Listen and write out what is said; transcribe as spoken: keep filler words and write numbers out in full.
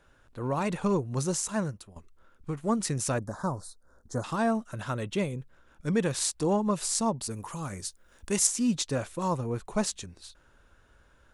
The ride home was a silent one, but once inside the house, Jehiel and Hannah Jane, amid a storm of sobs and cries, besieged their father with questions.